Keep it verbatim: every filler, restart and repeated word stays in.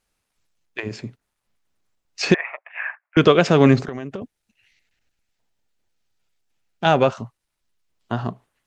Sí, sí. Sí. ¿Tú tocas algún instrumento? Ah, bajo. Ajá.